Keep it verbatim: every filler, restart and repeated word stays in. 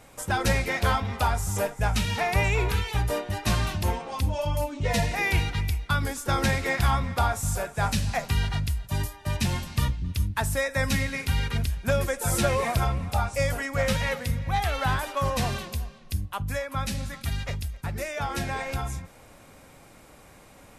The reggae ambassador, hey, oh, oh, oh, yeah, hey, I'm Mister Reggae Ambassador, hey. I say them really love it so. Everywhere, everywhere I go, I play my music, hey, a day all night.